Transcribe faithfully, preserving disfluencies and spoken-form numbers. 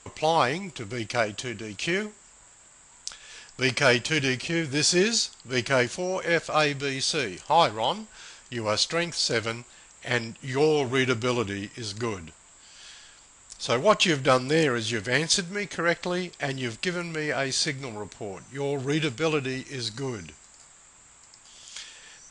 applying to V K two D Q. V K two D Q, this is V K four F A B C. Hi Ron, you are strength seven and your readability is good. So what you've done there is you've answered me correctly and you've given me a signal report. Your readability is good.